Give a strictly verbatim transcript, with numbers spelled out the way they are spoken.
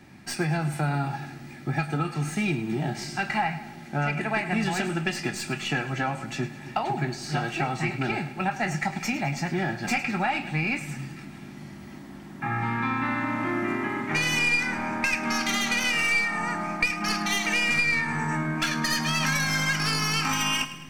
So we have uh, we have the local theme, yes. Okay, uh, take it away then, These boys. are some of the biscuits which uh, which I offered to, oh, to Prince uh, Charles thank and Camilla. You. We'll have those a cup of tea later. Yeah, exactly. Take it away, please.